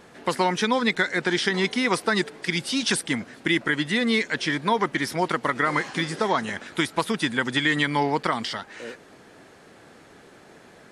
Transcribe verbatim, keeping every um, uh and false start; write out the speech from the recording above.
По словам чиновника, это решение Киева станет критическим при проведении очередного пересмотра программы кредитования, то есть, по сути, для выделения нового транша.